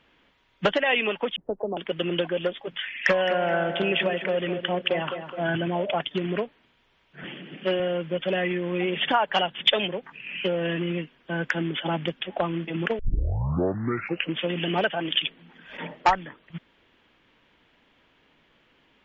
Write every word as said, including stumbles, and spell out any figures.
በተለያዩ መልኮች ይፈጸማል። ቀደም እንደገለጽኩት ከትንሽ ባይካው ለመታወቂያ ለማውጣት ጀምሮ በተለያዩ የፍትህ አካላት ጨምሮ እኔ ከምሰራበት ተቋም ጀምሮ ማመሽቱን ሰው ለማለት አንችልም አለ።